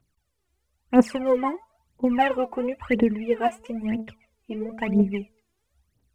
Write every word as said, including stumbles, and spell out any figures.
À ce moment, Omer reconnut près de lui Rastignac et Montalivet.